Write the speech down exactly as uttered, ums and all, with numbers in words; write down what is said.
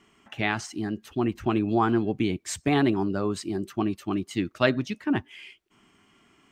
podcasts in twenty twenty-one, and we'll be expanding on those in twenty twenty-two. Clay, would you kind of